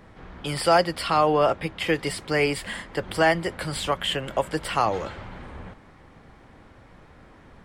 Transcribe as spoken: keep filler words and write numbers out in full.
Inside the tower, a picture displays the planned construction of the tower.